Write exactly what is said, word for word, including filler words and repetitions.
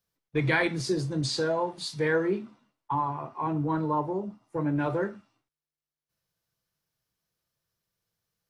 The guidances themselves vary uh, on one level from another.